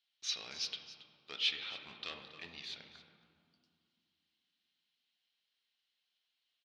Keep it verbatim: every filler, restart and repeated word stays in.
Sized, but she hadn't done anything.